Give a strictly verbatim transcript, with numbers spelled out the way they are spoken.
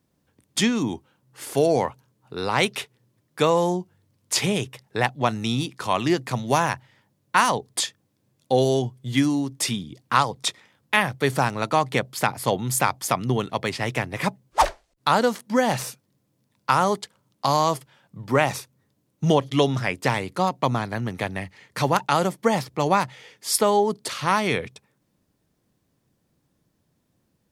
do for like go take และวันนี้ขอเลือกคำว่า out o u t out อ่ะไปฟังแล้วก็เก็บสะสมศัพท์สำนวนเอาไปใช้กันนะครับ out of breath out of breath หมดลมหายใจก็ประมาณนั้นเหมือนกันนะคำว่า out of breath แปลว่า so tired